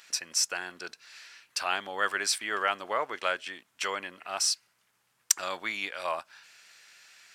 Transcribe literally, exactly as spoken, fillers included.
Standard Time, or wherever it is for you around the world. We're glad you're joining us. Uh, we are